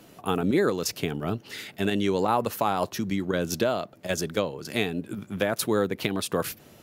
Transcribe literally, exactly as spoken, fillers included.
on a mirrorless camera, and then you allow the file to be resed up as it goes. And that's where the Camera Store